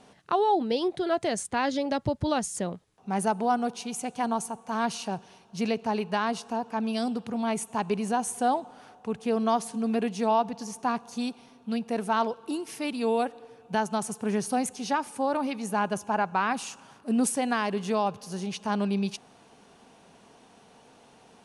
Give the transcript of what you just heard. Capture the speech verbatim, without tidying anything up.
ao aumento na testagem da população. Mas a boa notícia é que a nossa taxa de letalidade está caminhando para uma estabilização, porque o nosso número de óbitos está aqui no intervalo inferior das nossas projeções, que já foram revisadas para baixo. No cenário de óbitos, a gente está no limite